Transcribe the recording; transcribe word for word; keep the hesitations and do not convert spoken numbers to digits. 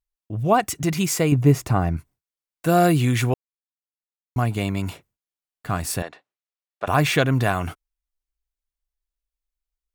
What did he say this time? The usual. My gaming, Kai said, but I shut him down.